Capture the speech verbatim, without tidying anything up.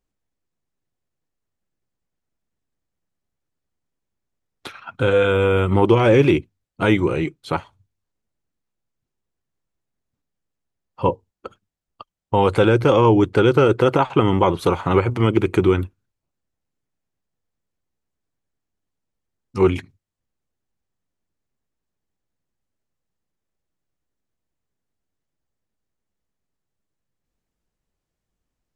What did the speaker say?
آه موضوع عائلي. ايوه ايوه صح. هو هو ثلاثة اه والثلاثة الثلاثة احلى من بعض بصراحة. انا بحب ماجد الكدواني. قول لي.